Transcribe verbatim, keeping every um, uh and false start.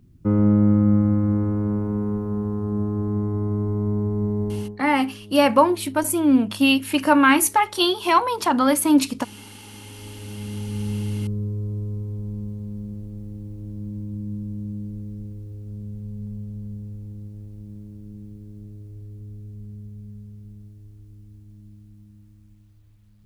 É, e é bom, tipo assim, que fica mais pra quem realmente é adolescente, que tá.